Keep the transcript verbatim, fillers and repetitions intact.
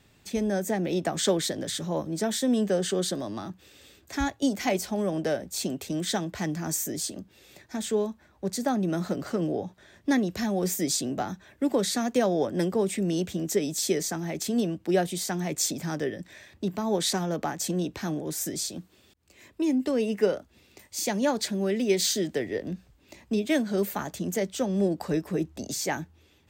天呢，在美丽岛受审的时候，你知道施明德说什么吗？他意态从容的请庭上判他死刑。他说，我知道你们很恨我，那你判我死刑吧，如果杀掉我能够去弥平这一切伤害，请你们不要去伤害其他的人，你把我杀了吧，请你判我死刑。面对一个想要成为烈士的人，你任何法庭在众目睽睽底下，